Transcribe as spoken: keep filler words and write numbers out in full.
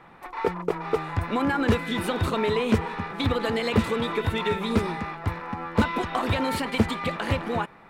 Mon âme de fils entremêlés vibre d'un électronique flux de vie. Ma peau organosynthétique répond à